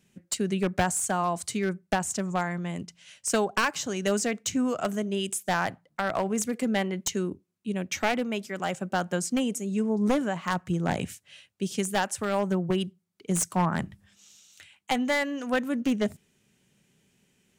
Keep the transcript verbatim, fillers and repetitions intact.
to the, your best self, to your best environment. So actually, those are two of the needs that are always recommended to, you know, try to make your life about those needs, and you will live a happy life because that's where all the weight is gone. And then what would be the